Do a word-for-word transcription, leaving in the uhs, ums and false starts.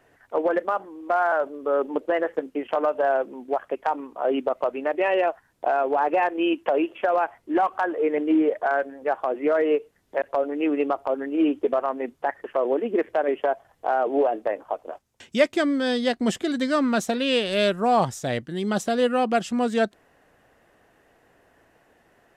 ولې ما مطمئن هستم که انشاءالله در وقت کم ای به کابینه بیاید و اگر می تایید شود لااقل اینمی حاجی های قانونی و نیمه قانونی که برام تک فشاروالی گرفته میشه او از بین خاطر است. یکم یک مشکل دیگه هم مسئله راه صاحب. این مسئله راه بر شما زیاد